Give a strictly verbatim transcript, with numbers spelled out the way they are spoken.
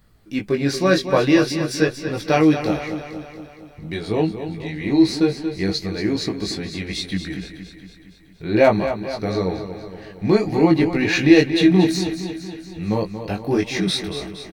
и понеслась по лестнице на второй этаж. Бизон удивился и остановился посреди вестибюля. «Ляма», — сказал он, — «мы вроде пришли оттянуться, но такое чувство,